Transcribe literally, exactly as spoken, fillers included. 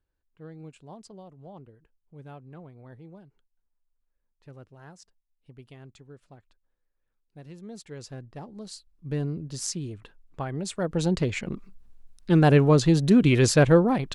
during which Launcelot wandered without knowing where he went, till at last he began to reflect that his mistress had doubtless been deceived by misrepresentation, and that it was his duty to set her right.